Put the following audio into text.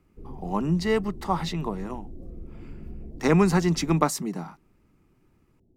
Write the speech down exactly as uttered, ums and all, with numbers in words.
언제부터 하신 거예요? 대문 사진 지금 봤습니다.